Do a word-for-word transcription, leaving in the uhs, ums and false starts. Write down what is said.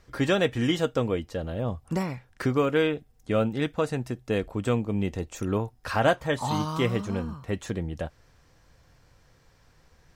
그 전에 빌리셨던 거 있잖아요. 네. 그거를 연 일 퍼센트대 고정금리 대출로 갈아탈 수 아. 있게 해주는 대출입니다.